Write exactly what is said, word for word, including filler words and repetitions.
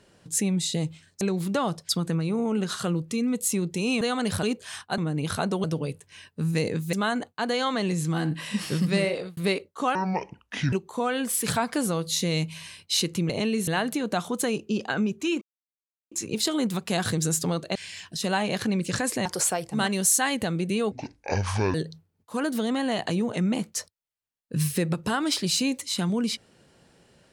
רוצים שאלה עובדות, זאת אומרת, הם היו לחלוטין מציאותיים. היום אני חלית, אני אחד דורית, וזמן, עד היום אין לי זמן, וכל כל שיחה כזאת, שתמלאן לי, זללתי אותה, החוצה היא אמיתית, אי אפשר להתווכח עם זה, זאת אומרת, השאלה היא איך אני מתייחס להם, מה אני עושה איתם, בדיוק. אבל כל הדברים האלה היו אמת, ובפעם השלישית שאמרו לי,